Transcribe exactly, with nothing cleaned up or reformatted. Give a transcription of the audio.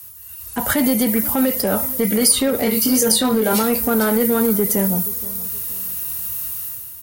Après des débuts prometteurs, les blessures et l'utilisation de la marijuana l'éloignent des terrains.